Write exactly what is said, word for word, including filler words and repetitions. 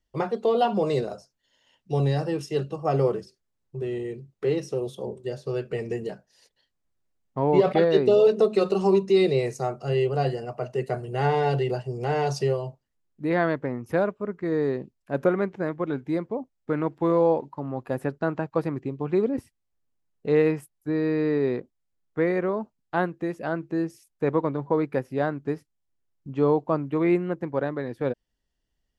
Más que todas las monedas, monedas de ciertos valores, de pesos o ya eso depende ya. Y Ok. aparte de todo esto, ¿qué otro hobby tienes, a- eh, Brian? Aparte de caminar, ir al gimnasio. Déjame pensar porque actualmente también por el tiempo, pues no puedo como que hacer tantas cosas en mis tiempos libres. Este, pero antes, antes, te puedo contar un hobby que hacía antes. Yo cuando yo viví en una temporada en Venezuela.